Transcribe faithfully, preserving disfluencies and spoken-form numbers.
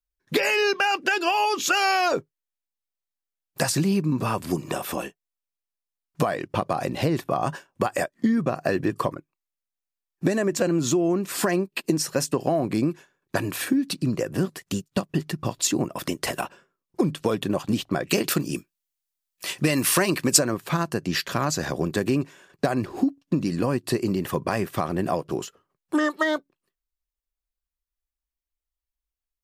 Gilbert der Große! Das Leben war wundervoll. Weil Papa ein Held war, war er überall willkommen. Wenn er mit seinem Sohn Frank ins Restaurant ging, dann füllte ihm der Wirt die doppelte Portion auf den Teller und wollte noch nicht mal Geld von ihm. Wenn Frank mit seinem Vater die Straße herunterging, dann hupten die Leute in den vorbeifahrenden Autos.